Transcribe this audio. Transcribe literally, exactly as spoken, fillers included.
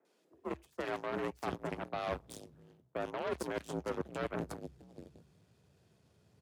Interesting. I'm learning something about the North American River turbines.